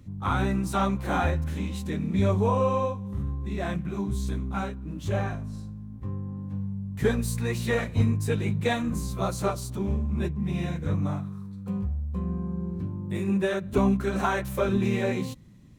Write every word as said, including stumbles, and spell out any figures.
Einsamkeit kriecht in mir hoch, wie ein Blues im alten Jazz. Künstliche Intelligenz, was hast du mit mir gemacht? In der Dunkelheit verliere ich